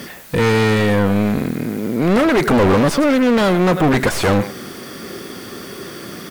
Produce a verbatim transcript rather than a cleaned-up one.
Eh, no le vi como broma, solo le vi una, una publicación.